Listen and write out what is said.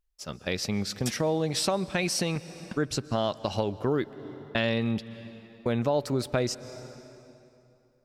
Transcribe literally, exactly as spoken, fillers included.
Some pacing's controlling, some pacing rips apart the whole group. And when Volta was paced...